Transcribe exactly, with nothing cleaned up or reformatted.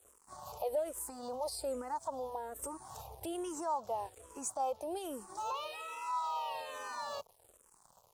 Εδώ οι φίλοι μου σήμερα θα μου μάθουν τι είναι η γιόγκα. Είστε έτοιμοι? Ναι!